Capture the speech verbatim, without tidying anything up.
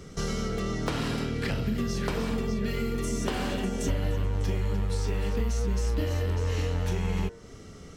Камни срубится, где ты все песни спел.